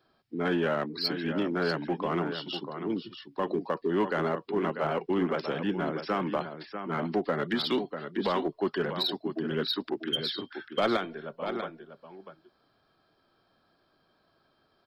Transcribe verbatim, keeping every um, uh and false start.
na ya Museveni na ya mboka wana mosusu Burundi bakoko koyokana mpona ba oyo bazali na zamba na mboka na biso bango kotela biso kokomela biso population balandela balandela bango bande